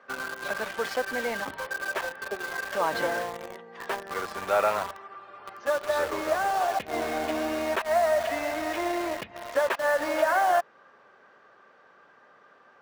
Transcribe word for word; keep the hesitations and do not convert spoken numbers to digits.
अगर फुर्सत मिले ना तो आ जाए। अगर जिंदा रहना जरूर।